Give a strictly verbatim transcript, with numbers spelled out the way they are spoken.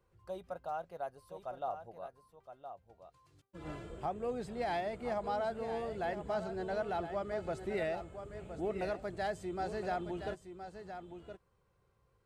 कई प्रकार के राजस्व का लाभ होगा राजस्व का लाभ होगा हम लोग इसलिए आए हैं कि हमारा जो लाइन पास संजय नगर लालकुआ में एक बस्ती है वो नगर पंचायत सीमा से जानबूझकर सीमा से जानबूझकर